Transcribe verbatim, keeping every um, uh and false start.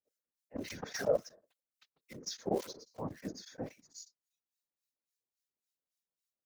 and he felt its force on his face.